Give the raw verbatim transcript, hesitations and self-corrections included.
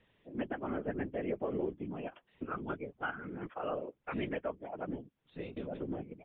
me está con el cementerio por último ya. Vamos, que están enfadados. A mí me toca también. Sí, que va a su máquina.